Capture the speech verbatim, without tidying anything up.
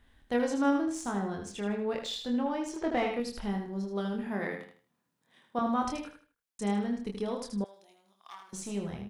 There was a moment's silence, during which the noise of the banker's pen was alone heard, while Monte Cristo examined the gilt moulding on the ceiling.